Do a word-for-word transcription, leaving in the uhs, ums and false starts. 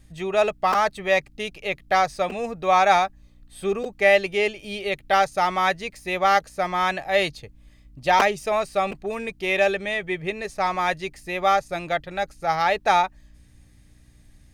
जुड़ल पाँच व्यक्तिक एकटा समूह द्वारा शुरू कयल गेल ई एकटा सामाजिक सेवाक समान अछि जाहिसँ सम्पूर्ण केरलमे विभिन्न सामाजिक सेवा संगठनक सहायता